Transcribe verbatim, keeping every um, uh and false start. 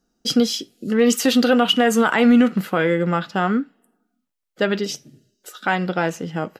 ich nicht, will ich zwischendrin noch schnell so eine ein-Minuten-Folge gemacht haben, damit ich dreiunddreißig habe.